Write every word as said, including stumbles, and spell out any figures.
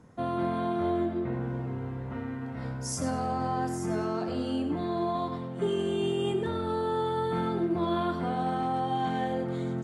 Sasai mo, inang mahal,